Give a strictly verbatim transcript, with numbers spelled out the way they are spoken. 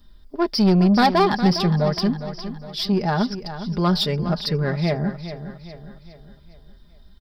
"What do you mean by that, Mister Morton?" she asked, blushing up to her hair.